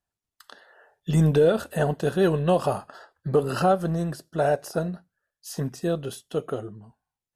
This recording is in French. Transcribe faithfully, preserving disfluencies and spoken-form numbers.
Linder est enterré au Norra begravningsplatsen, cimetière de Stockholm.